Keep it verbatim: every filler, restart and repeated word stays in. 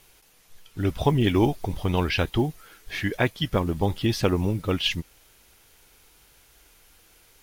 Le premier lot, comprenant le château, fut acquis par le banquier Salomon Goldschmidt.